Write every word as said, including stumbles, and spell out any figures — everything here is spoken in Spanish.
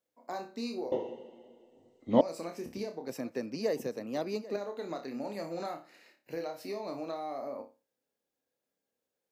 antiguo. No, eso no existía porque se entendía y se tenía bien claro que el matrimonio es una relación, es una